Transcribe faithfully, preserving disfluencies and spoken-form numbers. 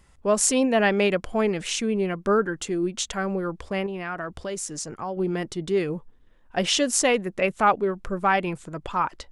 Well, seeing that I made a point of shooting a bird or two each time we were planning out our places and all we meant to do, I should say that they thought we were providing for the pot.